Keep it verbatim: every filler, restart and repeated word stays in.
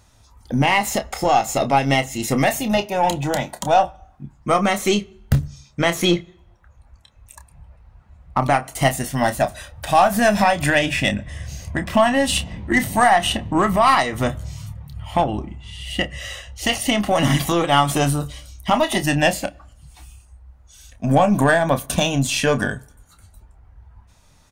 Mass Plus by Messi. So Messi, make your own drink. Well, well, Messi, Messi. I'm about to test this for myself. Positive hydration. Replenish, refresh, revive. Holy shit. sixteen point nine fluid ounces. How much is in this? One gram of cane sugar.